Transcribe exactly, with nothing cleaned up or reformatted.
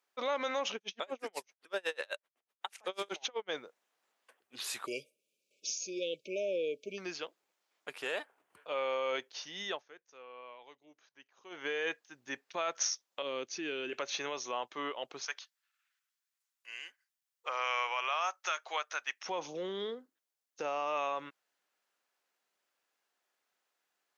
Là, maintenant, je réfléchis ah, pas, je me mange. Euh, chow mein. C'est quoi? C'est un plat euh, polynésien. Ok. Euh, qui, en fait, euh, regroupe des crevettes, des pâtes, euh, tu sais, euh, les pâtes chinoises, là, un peu, un peu secs. Mmh. Euh, voilà, t'as quoi? T'as des poivrons, t'as...